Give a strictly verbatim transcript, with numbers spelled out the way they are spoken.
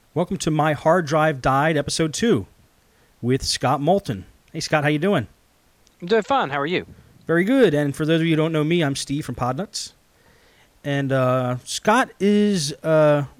Welcome to My Hard Drive Died, Episode two, with Scott Moulton. Hey, Scott, how you doing? I'm doing fine. How are you? Very good. And for those of you who don't know me, I'm Steve from Podnuts. And uh, Scott is uh,